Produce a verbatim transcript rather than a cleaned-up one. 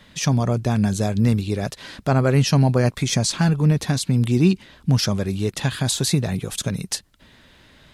شما را در نظر نمیگیرد. بنابراین شما باید پیش از هر گونه تصمیم گیری مشاوره تخصصی دریافت کنید.